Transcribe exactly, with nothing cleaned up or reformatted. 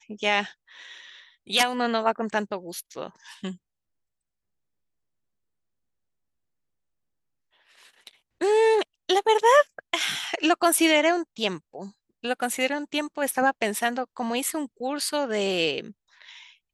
ya, ya uno no va con tanto gusto. Mm, la verdad, lo consideré un tiempo. Lo consideré un tiempo, estaba pensando, como hice un curso de